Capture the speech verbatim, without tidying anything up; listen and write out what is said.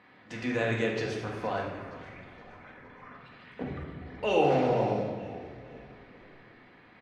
to do that again just for fun. Oh.